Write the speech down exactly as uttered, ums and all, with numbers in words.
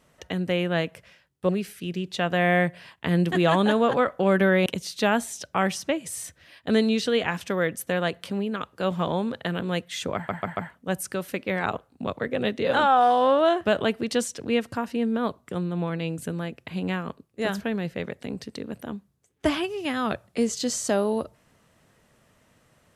and they like, but we feed each other and we all know what we're ordering. It's just our space. And then usually afterwards they're like, can we not go home? And I'm like, sure, let's go figure out what we're going to do. Oh, but like we just, we have coffee and milk in the mornings and like hang out. Yeah. That's probably my favorite thing to do with them. The hanging out is just so